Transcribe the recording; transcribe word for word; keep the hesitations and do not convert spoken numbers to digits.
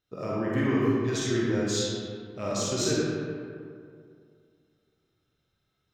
a review of history that's uh, specific.